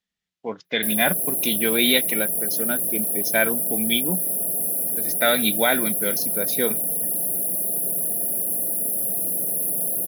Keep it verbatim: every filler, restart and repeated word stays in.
por terminar, porque yo veía que las personas que empezaron conmigo, pues estaban igual o en peor situación.